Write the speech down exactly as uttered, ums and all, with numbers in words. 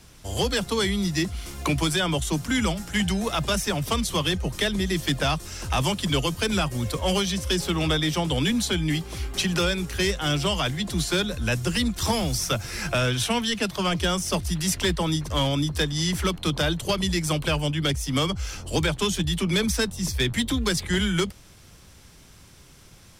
Roberto a une idée, composer un morceau plus lent, plus doux, à passer en fin de soirée pour calmer les fêtards avant qu'ils ne reprennent la route. Enregistré selon la légende en une seule nuit, Children crée un genre à lui tout seul, la Dream Trance. Euh, janvier quatre-vingt-quinze, sortie discrète en, it- en Italie, flop total, trois mille exemplaires vendus maximum. Roberto se dit tout de même satisfait. Puis tout bascule, le